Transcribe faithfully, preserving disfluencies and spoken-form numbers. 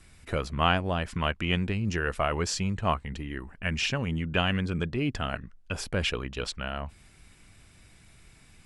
'Cause my life might be in danger if I was seen talking to you and showing you diamonds in the daytime, especially just now.